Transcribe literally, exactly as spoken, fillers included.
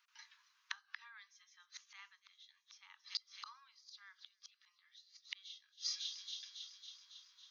Occurrences of sabotage and theft only serve to deepen their suspicions.